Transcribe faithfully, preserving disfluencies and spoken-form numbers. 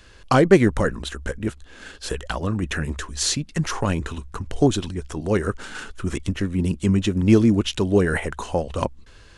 "I beg your pardon, Mister Pedgift," said Allan, returning to his seat and trying to look composedly at the lawyer through the intervening image of Neelie which the lawyer had called up.